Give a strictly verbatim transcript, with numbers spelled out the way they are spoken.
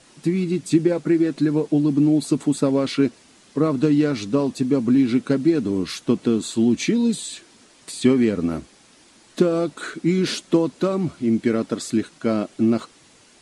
«Видеть тебя», — приветливо улыбнулся Фусаваши. «Правда, я ждал тебя ближе к обеду. Что-то случилось?» «Все верно». «Так, и что там?» — император слегка нах...